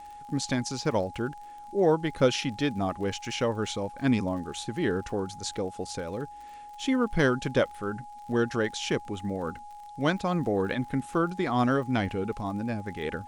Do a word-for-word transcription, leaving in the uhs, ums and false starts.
circumstances had altered, or because she did not wish to show herself any longer severe towards the skilful sailor, she repaired to Deptford, where Drake's ship was moored, went on board, and conferred the honour of knighthood upon the navigator.